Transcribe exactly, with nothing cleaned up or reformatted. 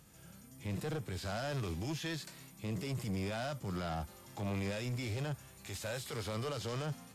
Gente represada en los buses, gente intimidada por la comunidad indígena que está destrozando la zona